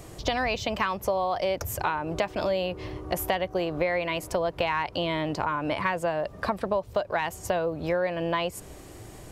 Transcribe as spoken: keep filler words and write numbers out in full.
Generation console, it's um, definitely aesthetically very nice to look at, and um, it has a comfortable footrest, so you're in a nice